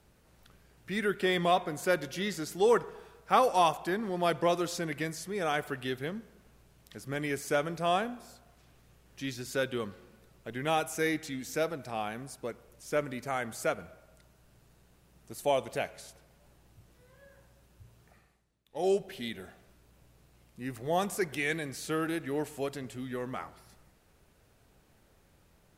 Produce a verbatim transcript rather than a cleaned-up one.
Peter came up and said to Jesus, "Lord, how often will my brother sin against me and I forgive him? As many as seven times?" Jesus said to him, "I do not say to you seven times, but seventy times seven." Thus far the text. "Oh, Peter, you've once again inserted your foot into your mouth."